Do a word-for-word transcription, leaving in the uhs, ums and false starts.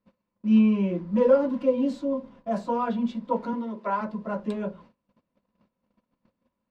E melhor do que isso, é só a gente tocando no prato para ter